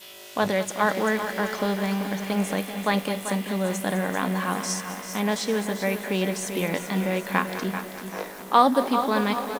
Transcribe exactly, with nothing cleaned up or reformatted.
whether it's artwork or clothing or things like blankets and pillows that are around the house. I know she was a very creative spirit and very crafty. All of the people in my